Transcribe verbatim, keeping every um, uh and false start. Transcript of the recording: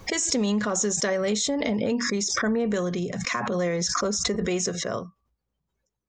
Histamine causes dilation and increased permeability of capillaries close to the basophil.